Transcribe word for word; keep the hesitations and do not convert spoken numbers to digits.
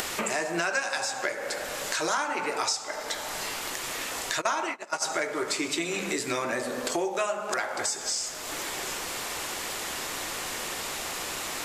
There's another aspect, clarity aspect. Clarity aspect of teaching is known as Togal practices.